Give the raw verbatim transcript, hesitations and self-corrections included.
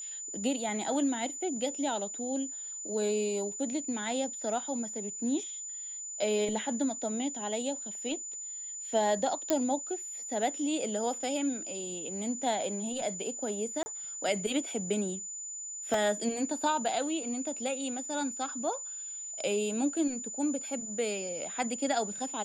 جر يعني أول ما عرفت جات لي على طول، و- وفضلت معايا بصراحة وما سابتنيش آه، لحد ما اطمنت عليا وخفيت. فده اكتر موقف ثبت لي اللي هو فاهم آه، ان انت ان هي قد ايه كويسة وقد ايه بتحبني. فان انت صعب قوي ان انت تلاقي مثلا صاحبة آه، ممكن تكون بتحب حد كده او بتخاف